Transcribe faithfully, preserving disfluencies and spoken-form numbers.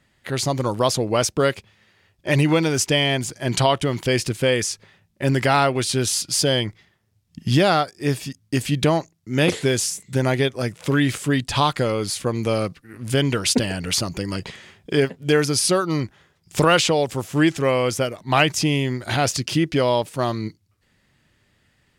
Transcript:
or something, or Russell Westbrook, and he went to the stands and talked to him face to face, and the guy was just saying, yeah, if if you don't make this, then I get like three free tacos from the vendor stand or something. Like, if there's a certain threshold for free throws that my team has to keep y'all from